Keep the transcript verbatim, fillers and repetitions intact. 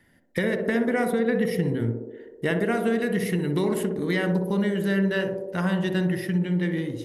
Evet, ben biraz öyle düşündüm. Yani biraz öyle düşündüm. Doğrusu yani bu konu üzerinde daha önceden düşündüğümde bir